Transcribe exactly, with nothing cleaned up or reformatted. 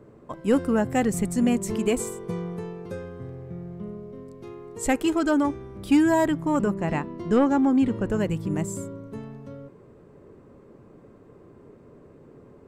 よくわかる説明付きです。先ほどの キューアール コードから動画も見ることができます。